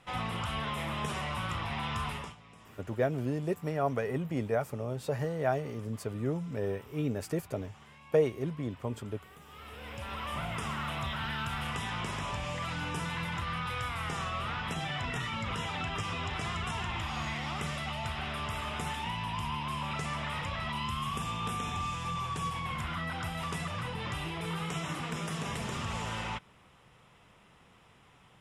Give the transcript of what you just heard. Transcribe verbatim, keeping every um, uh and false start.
Når du gerne vil vide lidt mere om, hvad elbil det er for noget, så havde jeg et interview med en af stifterne bag elbil punktum d k.